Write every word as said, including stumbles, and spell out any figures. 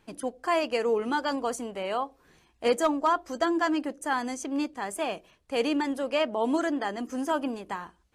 조카에게로 옮아간 것인데요. 애정과 부담감이 교차하는 심리 탓에 대리만족에 머무른다는 분석입니다.